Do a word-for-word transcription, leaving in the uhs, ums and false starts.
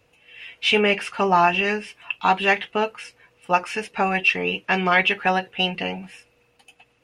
She makes collages, object books, fluxus poetry, and large acrylic paintings.